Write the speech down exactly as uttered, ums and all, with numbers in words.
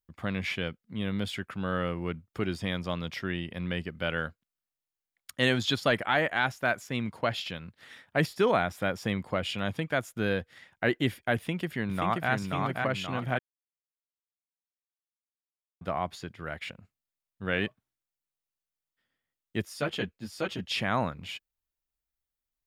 apprenticeship, you know, Mister Kimura would put his hands on the tree and make it better. And it was just like, I asked that same question. I still ask that same question. I think that's the, I, if, I think if you're not if asking you're not, the question of how the opposite direction, right? It's such a, it's such a challenge.